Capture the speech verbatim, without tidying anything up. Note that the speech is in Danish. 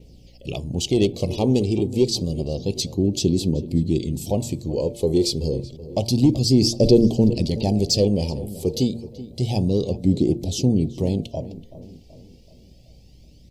eller måske det ikke kun ham, men hele virksomheden har været rigtig gode til ligesom at bygge en frontfigur op for virksomheden. Og det er lige præcis af den grund, at jeg gerne vil tale med ham, fordi det her med at bygge et personligt brand op,